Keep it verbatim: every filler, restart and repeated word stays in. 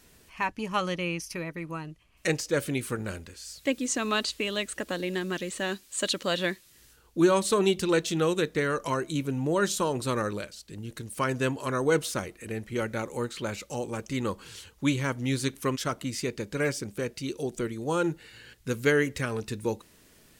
Happy holidays to everyone. And Stephanie Fernandez. Thank you so much, Felix, Catalina, Marisa. Such a pleasure. We also need to let you know that there are even more songs on our list, and you can find them on our website at npr.org slash alt-Latino. We have music from Chucky seventy-three and Fetty oh thirty-one, the very talented vocal.